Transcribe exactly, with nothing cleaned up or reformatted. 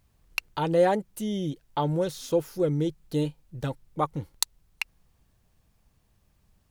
Anayanti amoi sɔfuɛ mekɛ dan kpaku.